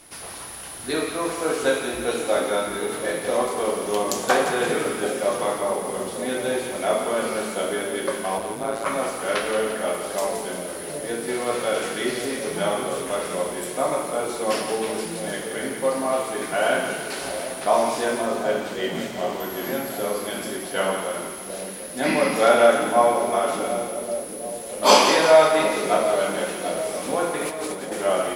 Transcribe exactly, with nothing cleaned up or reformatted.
divtūkstoš septiņpadsmitā gada divdesmit piekta oktobra domas sēdē juridiskā pakalpojuma sniedzējs un apvainojas sabiedrības maldināšanā, skaidrojot, kādas valsts iedzīvotājs rīcību ļaunus pašvaldības amatpersonu publiski sniegtu informāciju ēku Kalnciemās Zemstrības Marguļi viens celtniecības jautājumu. Ņemot vērā, ka maldināšana nav pierādīta un apvainošanās nav notikusi,